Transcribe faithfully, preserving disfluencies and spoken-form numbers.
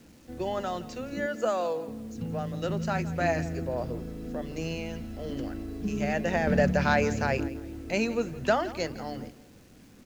Going on two years old from a Little Tikes basketball hoop. From then on, he had to have it at the highest height, and he was dunking on it.